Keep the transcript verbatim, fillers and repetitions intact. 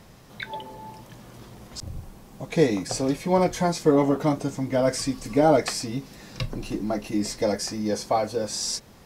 Okay, so if you want to transfer over content from Galaxy to Galaxy, in my case Galaxy S five S